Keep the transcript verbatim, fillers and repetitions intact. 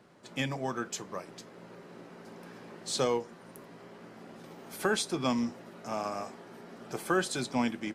in order to write. So first of them, uh, the first is going to be